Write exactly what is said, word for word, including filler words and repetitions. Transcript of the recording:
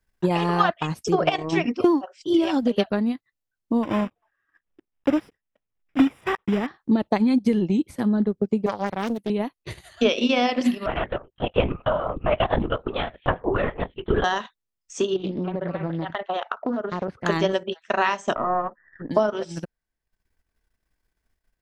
Ya eh dua pasti two and three gitu. Oh, iya gitu kan ya. Oh, oh. Terus bisa ya matanya jeli sama dua puluh tiga orang gitu ya. Ya iya, terus gimana dong? Kayak uh, mereka kan juga punya self awareness gitulah. Si member-membernya kan kayak aku harus, harus kerja kan? lebih keras, oh, aku harus